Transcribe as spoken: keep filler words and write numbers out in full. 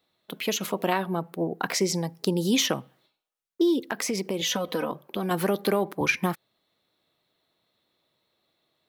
το πιο σοφό πράγμα που αξίζει να κυνηγήσω, ή αξίζει περισσότερο το να βρω τρόπους να